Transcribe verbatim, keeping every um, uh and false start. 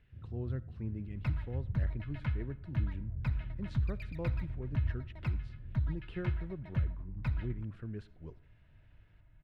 Clothes are cleaned again, he falls back into his favorite delusion and struts about before the church gates in the character of a bridegroom waiting for Miss Gwilt.